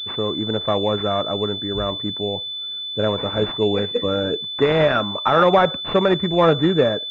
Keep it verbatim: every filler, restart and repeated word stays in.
So even if I was out, I wouldn't be around people that I went to high school with. But damn, I don't know why so many people want to do that.